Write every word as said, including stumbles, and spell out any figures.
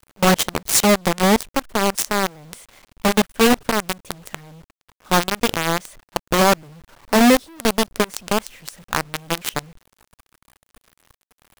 Watch observe the most profound silence and the fur for beating time, humming the airs, applauding, or making ridiculous gestures of admiration.